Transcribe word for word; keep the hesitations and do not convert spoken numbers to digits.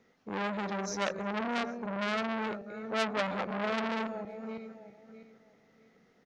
yohereza intumwa ku mwami w'Abahamoni